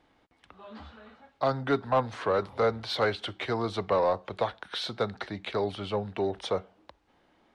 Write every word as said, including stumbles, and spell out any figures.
Angered Manfred then decides to kill Isabella, but accidentally kills his own daughter.